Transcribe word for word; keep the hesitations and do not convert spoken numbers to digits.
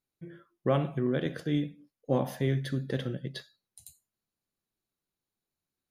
run erratically, or fail to detonate.